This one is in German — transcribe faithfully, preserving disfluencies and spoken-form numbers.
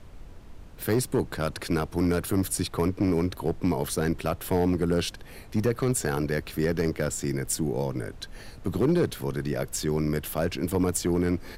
Facebook hat knapp hundertfünfzig Konten und Gruppen auf seinen Plattformen gelöscht, die der Konzern der Querdenker-Szene zuordnet. Begründet wurde die Aktion mit Falschinformationen